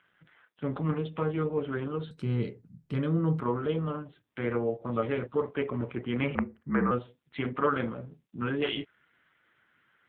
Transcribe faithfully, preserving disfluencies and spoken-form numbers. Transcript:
Son como un espacio, Josué, en los que tiene uno problemas, pero cuando hace deporte como que tiene menos cien problemas. No sé si ahí